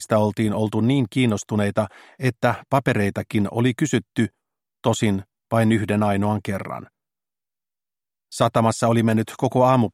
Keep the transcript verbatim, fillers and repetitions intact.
Sitä oltiin oltu niin kiinnostuneita, että papereitakin oli kysytty, tosin vain yhden ainoan kerran. Satamassa oli mennyt koko aamu